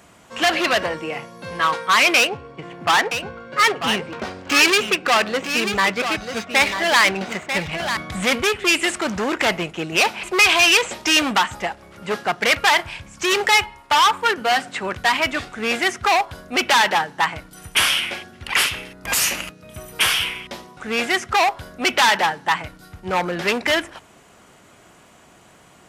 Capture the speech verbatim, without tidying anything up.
मतलब ही बदल दिया है। Now ironing is fun and easy. K V C Cordless की मैजिक एक प्रोफेशनल आयरनिंग सिस्टम है। जिद्दी क्रीजेस को दूर करने के लिए इसमें है ये स्टीम बस्टर, जो कपड़े पर स्टीम का एक पावरफुल बर्स्ट छोड़ता है जो क्रीजेस को मिटा डालता है क्रीजेस को मिटा डालता है नॉर्मल रिंकल्स